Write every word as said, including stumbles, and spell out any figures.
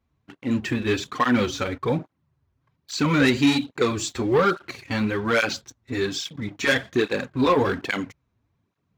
into this Carnot cycle. Some of the heat goes to work and the rest is rejected at lower temperature.